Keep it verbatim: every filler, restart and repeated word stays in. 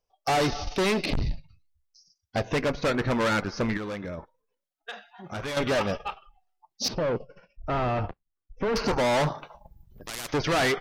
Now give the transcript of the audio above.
I think, I think I'm starting to come around to some of your lingo. I think I'm getting it. So, uh, first of all, if I got this right,